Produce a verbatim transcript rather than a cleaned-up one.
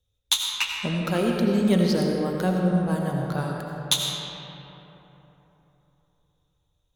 Omuka yitu ninye ruzarwa rwa kabiri omu baana mukaaga.